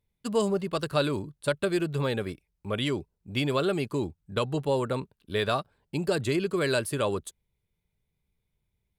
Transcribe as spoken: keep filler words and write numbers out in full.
నగదు బహుమతి పథకాలు చట్టవిరుద్ధమైనవి మరియు దీని వల్ల మీకు డబ్బు పోవడం లేదా ఇంకా జైలుకు వెళ్లాల్సి రావొచ్చు.